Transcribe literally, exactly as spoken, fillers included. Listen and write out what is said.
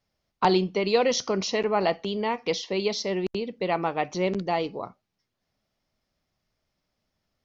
A l'interior es conserva la tina que es feia servir per a magatzem d'aigua.